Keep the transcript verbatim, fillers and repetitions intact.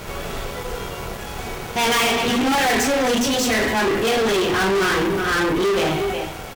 And I, you can order a Tivoli t-shirt from Italy online on eBay.